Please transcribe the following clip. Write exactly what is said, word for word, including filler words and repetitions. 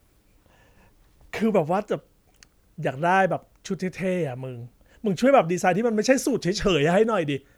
คือแบบว่าจะอยากได้แบบชุดเท่ๆอ่ะมึงมึงช่วยแบบดีไซน์ที่มันไม่ใช่สูทเฉยๆให้หน่อยดิ